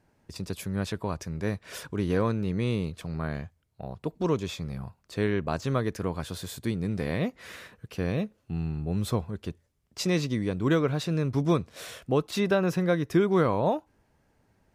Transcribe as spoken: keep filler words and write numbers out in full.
진짜 중요하실 것 같은데 우리 예원님이 정말 어, 똑 부러주시네요. 제일 마지막에 들어가셨을 수도 있는데 이렇게 음, 몸소 이렇게 친해지기 위한 노력을 하시는 부분 멋지다는 생각이 들고요.